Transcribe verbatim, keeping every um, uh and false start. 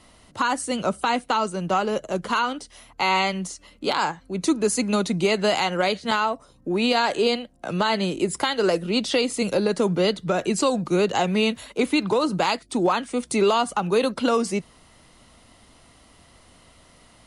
passing a five thousand dollars account. And yeah, we took the signal together, and right now we are in money. It's kind of like retracing a little bit, but it's all good. I mean, if it goes back to one fifty loss, I'm going to close it.